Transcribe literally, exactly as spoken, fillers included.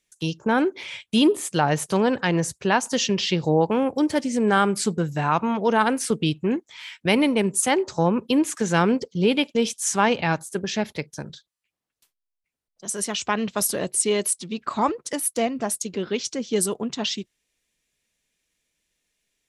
Gegnern, Dienstleistungen eines plastischen Chirurgen unter diesem Namen zu bewerben oder anzubieten, wenn in dem Zentrum insgesamt lediglich zwei Ärzte beschäftigt sind. Das ist ja spannend, was du erzählst. Wie kommt es denn, dass die Gerichte hier so unterschiedlich